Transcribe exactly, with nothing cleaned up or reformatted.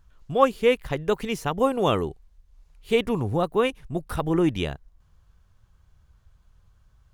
মই সেই খাদ্যখিনি চাবই নোৱাৰোঁ। সেইটো নোহোৱাকৈ মোক খাবলৈ দিয়া।